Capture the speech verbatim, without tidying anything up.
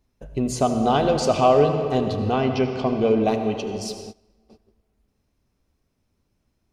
in some Nilo-Saharan and Niger-Congo languages.